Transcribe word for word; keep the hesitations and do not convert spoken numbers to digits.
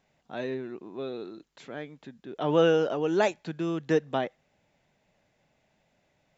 I will trying to do I will I will like to do dirt bike